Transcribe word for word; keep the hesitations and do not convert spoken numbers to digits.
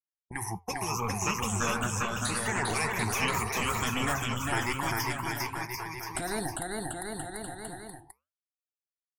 Nous vous proposons une musique qui fait la vraie culture féminin. Quelle est la